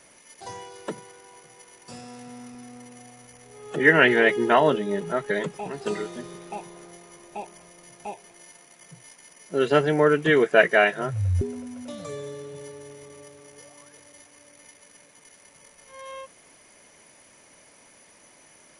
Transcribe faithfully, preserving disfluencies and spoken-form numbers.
You're not even acknowledging it. Okay, that's interesting. There's nothing more to do with that guy, huh?